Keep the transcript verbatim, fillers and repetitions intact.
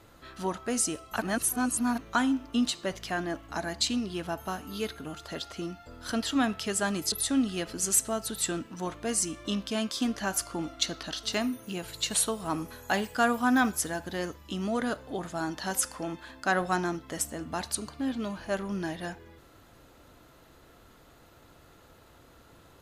որպեսզի անցնանցնան այն, ինչ պետք է անել առաջին եւ ապա երկրորդ հերթին։ Խնդրում եմ քեզանից ություն եւ զսպվածություն, որպեսզի իմ կյանքի ընթացքում չթրջեմ եւ չսողամ, այլ կարողանամ ծրագրել իմ օրը օրվա ընթացքում, կարողանամ տեսնել բարձունքներն ու հեռուները։